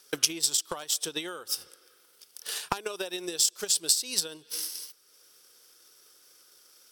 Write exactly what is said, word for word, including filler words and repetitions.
of Jesus Christ to the earth. I know that in this Christmas season,